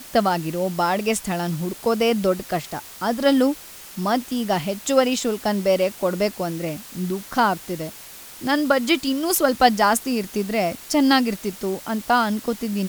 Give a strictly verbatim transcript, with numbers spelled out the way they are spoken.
ಸೂಕ್ತವಾಗಿರೋ ಬಾಡ್ಗೆ ಸ್ಥಳನ್ ಹುಡ್ಕೋದೇ ದೊಡ್ಡ್ ಕಷ್ಟ, ಅದ್ರಲ್ಲೂ ಮತ್ ಈಗ ಹೆಚ್ಚುವರಿ ಶುಲ್ಕನ್ ಬೇರೆ ಕೊಡ್ಬೇಕು ಅಂದ್ರೆ ದುಃಖ ಆಗ್ತಿದೆ. ನನ್ ಬಜೆಟ್ ಇನ್ನೂ ಸ್ವಲ್ಪ ಜಾಸ್ತಿ ಇರ್ತಿದ್ರೆ ಚೆನ್ನಾಗಿರ್ತಿತ್ತು ಅಂತ ಅನ್ಕೋತಿದೀನಿ.